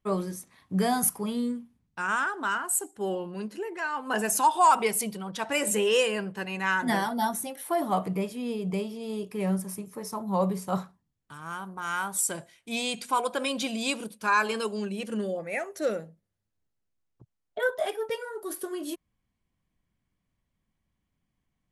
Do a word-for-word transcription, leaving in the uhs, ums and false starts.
Roses. Guns, Queen. Ah, massa, pô, muito legal. Mas é só hobby, assim, tu não te apresenta nem nada. Não, não, sempre foi hobby. Desde, desde criança, sempre foi só um hobby só. Ah, massa. E tu falou também de livro, tu tá lendo algum livro no momento? Eu, é que eu tenho um costume de